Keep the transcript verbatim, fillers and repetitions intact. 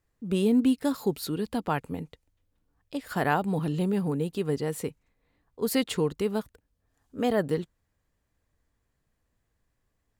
be and be کا خوبصورت apartment ایک خراب محلے میں ہونے کی وجہ سے اسے چھوڑتے وقت میرا دل